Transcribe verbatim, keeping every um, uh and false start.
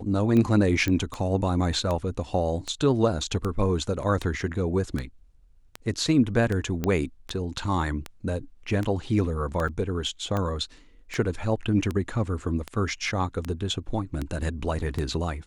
no inclination to call by myself at the hall, still less to propose that Arthur should go with me. It seemed better to wait till time, that gentle healer of our bitterest sorrows, should have helped him to recover from the first shock of the disappointment that had blighted his life.